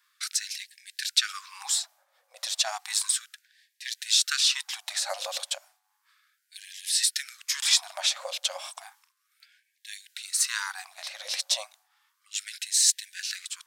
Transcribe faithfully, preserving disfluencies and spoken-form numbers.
зээлийг мэдэрч байгаа хүмүүс, мэдэрч байгаа бизнесүүд тэр дижитал шийдлүүдийг санал болгож байгаа. Өөрөлдөл систем хөгжүүлэгч нар маш их болж байгаа байхгүй. Одоо юу гэдгийг си ар эм гэл хэрэглэгчийн менежментийн систем байлаа гэж